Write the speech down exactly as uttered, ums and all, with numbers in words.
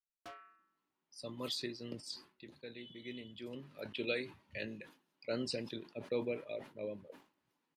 Summer seasons typically begin in June or July and runs until October or November.